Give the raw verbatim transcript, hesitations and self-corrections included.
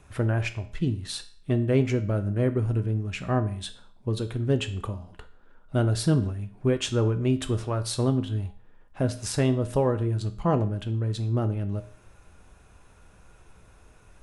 for national peace, endangered by the neighborhood of English armies, was a convention called, an assembly which, though it meets with less solemnity, has the same authority as a parliament in raising money and